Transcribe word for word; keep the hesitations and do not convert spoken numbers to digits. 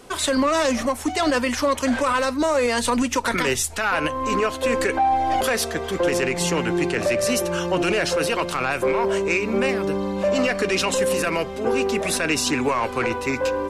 Seulement là, je m'en foutais, on avait le choix entre une poire à lavement et un sandwich au caca. Mais Stan, ignores-tu que presque toutes les élections depuis qu'elles existent ont donné à choisir entre un lavement et une merde? Il n'y a que des gens suffisamment pourris qui puissent aller si loin en politique.